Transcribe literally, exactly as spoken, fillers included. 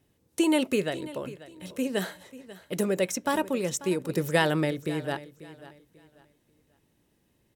Την ελπίδα, την λοιπόν. Ελπίδα, λοιπόν. Ελπίδα. ελπίδα. Εν τω μεταξύ, πάρα πολύ αστείο που τη βγάλαμε ελπίδα. ελπίδα.